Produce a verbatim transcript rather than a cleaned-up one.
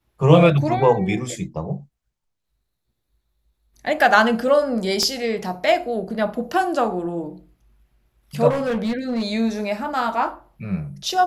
어, 그럼에도 불구하고 그런 미룰 수 있다고? 아니, 그러니까 나는 그런 예시를 다 빼고 그냥 보편적으로 그러니까, 결혼을 미루는 이유 중에 하나가 음, 취업